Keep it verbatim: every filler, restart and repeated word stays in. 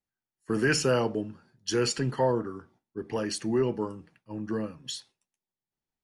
For this album, Justin Carter replaced Wilburn on drums.